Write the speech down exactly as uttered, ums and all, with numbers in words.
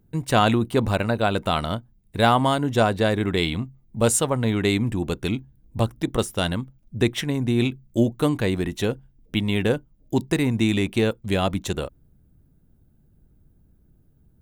ചാലൂക്യ ഭരണകാലത്താണ് രാമാനുജാചാര്യരുടെയും ബസവണ്ണയുടെയും രൂപത്തിൽ ഭക്തിപ്രസ്ഥാനം ദക്ഷിണേന്ത്യയിൽ ഊക്കം കൈവരിച്ച് പിന്നീട് ഉത്തരേന്ത്യയിലേക്ക് വ്യാപിച്ചത്.